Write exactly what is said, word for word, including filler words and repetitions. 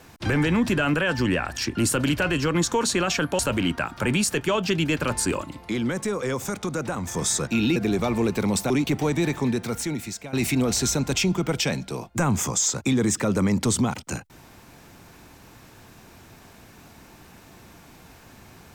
Benvenuti da Andrea Giuliacci. L'instabilità dei giorni scorsi lascia il posto stabilità. Previste piogge di detrazioni. Il meteo è offerto da Danfoss, il leader delle valvole termostati che puoi avere con detrazioni fiscali fino al sessantacinque per cento. Danfoss, il riscaldamento smart.